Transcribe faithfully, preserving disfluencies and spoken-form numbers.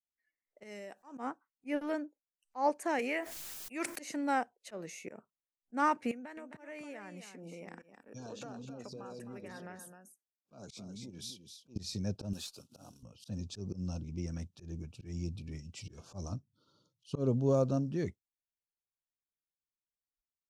Eee, ama yılın altı ayı yurt dışında çalışıyor. Ne yapayım ben o parayı yani şimdi yani. Ya O da şimdi çok mesela mantıklı birisi, gelmez. bak şimdi birisi, birisiyle tanıştın, tamam mı? Seni çılgınlar gibi yemeklere götürüyor, yediriyor, içiriyor falan. Sonra bu adam diyor